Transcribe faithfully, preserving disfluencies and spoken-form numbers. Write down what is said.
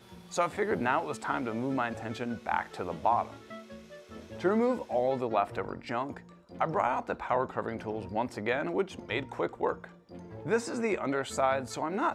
So I figured now it was time to move my attention back to the bottom. To remove all the leftover junk, I brought out the power carving tools once again, which made quick work. This is the underside, so I'm not